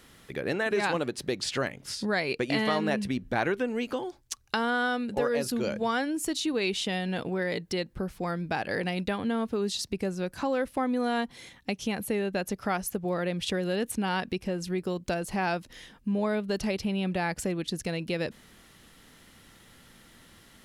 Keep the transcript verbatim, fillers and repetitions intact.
good. And that is yeah. one of its big strengths. Right. But you and found that to be better than Regal? Um, there or was one situation where it did perform better, and I don't know if it was just because of a color formula. I can't say that that's across the board. I'm sure that it's not, because Regal does have more of the titanium dioxide, which is going to give it